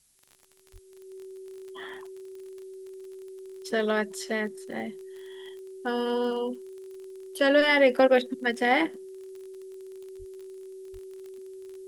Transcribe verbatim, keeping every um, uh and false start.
चलो अच्छा है अच्छा है। अ, चलो यार एक और क्वेश्चन बचा है।